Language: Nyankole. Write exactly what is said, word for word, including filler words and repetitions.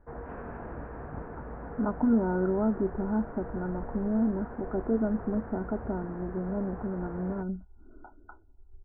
makumi abiri wagiteeka ahashatu na makumi ana okateekamu kimwe kyakataano nizinga nikumi na munaana